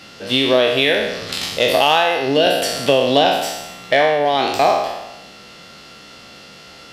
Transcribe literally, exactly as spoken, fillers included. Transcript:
view right here. If I lift the left aileron up,